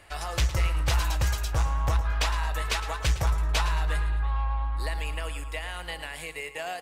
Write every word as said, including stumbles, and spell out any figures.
Let me know you down and I hit it up.